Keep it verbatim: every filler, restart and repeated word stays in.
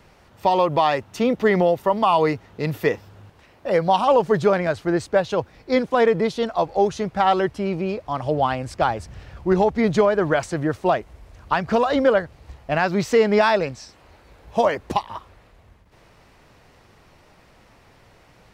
followed by Team Primo from Maui in fifth. Hey, mahalo for joining us for this special in-flight edition of Ocean Paddler T V on Hawaiian Skies. We hope you enjoy the rest of your flight. I'm Kalai Miller, and as we say in the islands, hoi pa!